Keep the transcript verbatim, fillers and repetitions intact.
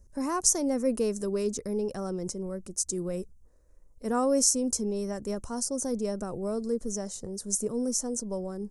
Perhaps I never gave the wage-earning element in work its due weight. It always seemed to me that the apostles' idea about worldly possessions was the only sensible one.